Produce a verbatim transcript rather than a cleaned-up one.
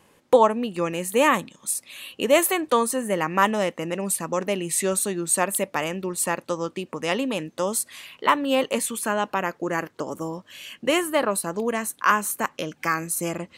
por millones de años. Y desde entonces, de la mano de tener un sabor delicioso y usarse para endulzar todo tipo de alimentos, la miel es usada para curar todo, desde rosaduras hasta el cáncer.